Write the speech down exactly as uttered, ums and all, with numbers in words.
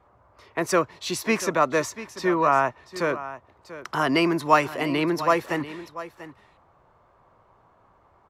And so she speaks so about this speaks to, about uh, this to, uh, to uh, Naaman's wife, uh, and Naaman's wife then